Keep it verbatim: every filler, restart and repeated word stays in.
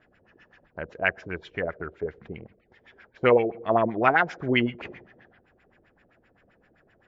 That's Exodus chapter fifteen. So um, last week,